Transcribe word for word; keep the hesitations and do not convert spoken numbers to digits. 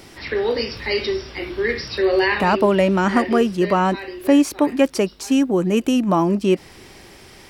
賈布里馬克威爾話 Facebook 一直支援呢啲網頁。